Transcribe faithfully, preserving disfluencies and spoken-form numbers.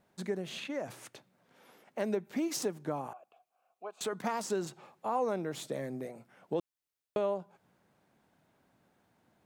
is going to shift. And the peace of God, which surpasses all understanding, will